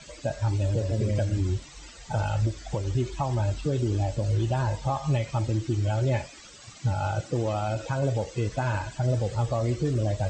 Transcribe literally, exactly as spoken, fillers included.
จะทำอย่างไรถึงจะมีบุคคลที่เข้ามาช่วยดูแลตรงนี้ได้เพราะในความเป็นจริงแล้วเนี่ยตัวทั้งระบบ Data ทั้งระบบอัลกอริทึมอะไรต่